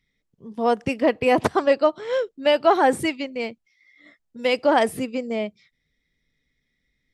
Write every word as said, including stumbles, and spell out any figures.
बहुत ही घटिया था। मेरे को मेरे को हंसी भी नहीं है। मेरे को हंसी भी नहीं है।